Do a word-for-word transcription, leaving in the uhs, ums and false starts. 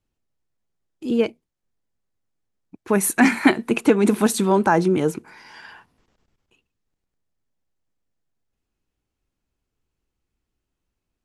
E, é- pois, tem que ter muita força de vontade mesmo.